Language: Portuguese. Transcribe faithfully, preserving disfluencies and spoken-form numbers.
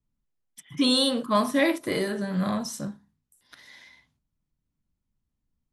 Sim, com certeza, nossa.